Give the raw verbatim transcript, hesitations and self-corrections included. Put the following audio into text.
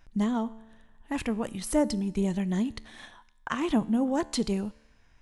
Now, after what you said to me the other night, I don't know what to do.